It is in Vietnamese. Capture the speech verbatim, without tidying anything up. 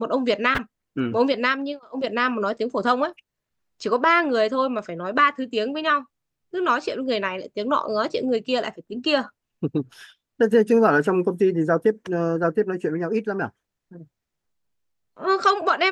một ông Việt Nam, ừ. một ông Việt Nam nhưng ông Việt Nam mà nói tiếng phổ thông ấy, chỉ có ba người thôi mà phải nói ba thứ tiếng với nhau, cứ nói chuyện với người này lại tiếng nọ, nói chuyện người kia lại phải tiếng kia. Thế chứng tỏ là trong công ty thì giao tiếp uh, giao tiếp nói chuyện với nhau ít lắm à? Ừ, không, bọn em